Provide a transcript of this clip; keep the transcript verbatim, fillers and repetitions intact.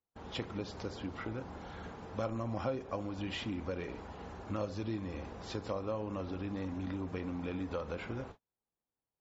چکلیست تصویب شده، برنامه های آموزشی برای ناظرین ستاده و ناظرین ملی و بین المللی داده شده.